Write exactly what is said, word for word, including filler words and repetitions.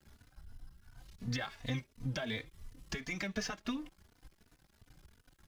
Ya, en, dale. ¿Te tienes que empezar tú?